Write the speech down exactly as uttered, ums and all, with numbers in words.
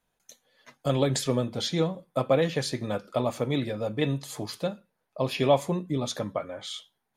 En la instrumentació apareix assignat a la família de vent-fusta el xilòfon i les campanes.